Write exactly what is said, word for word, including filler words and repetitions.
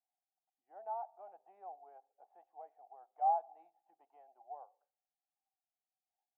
you're not going to deal with a situation where God needs to begin to work.